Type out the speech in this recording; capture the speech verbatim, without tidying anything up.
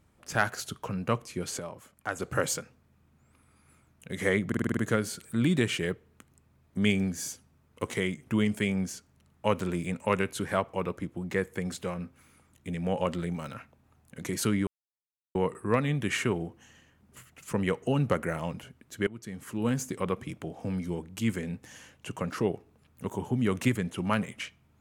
task to conduct yourself as a person. Okay, because leadership means, okay, doing things orderly in order to help other people get things done in a more orderly manner. Okay, so you're running the show from your own background to be able to influence the other people whom you're given to control, or whom you're given to manage.